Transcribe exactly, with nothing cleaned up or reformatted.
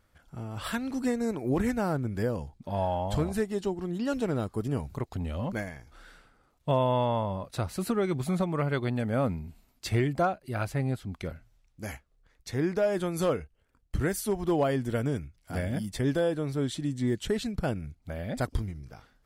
아, 한국에는 올해 나왔는데요. 어. 전 세계적으로는 일 년 전에 나왔거든요. 그렇군요. 네. 어, 자, 스스로에게 무슨 선물을 하려고 했냐면, 젤다 야생의 숨결. 네. 젤다의 전설, 브레스 오브 더 와일드라는, 네. 아, 이 젤다의 전설 시리즈의 최신판 네. 작품입니다.